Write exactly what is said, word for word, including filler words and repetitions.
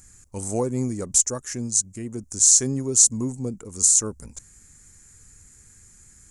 Avoiding the obstructions gave it the sinuous movement of a serpent.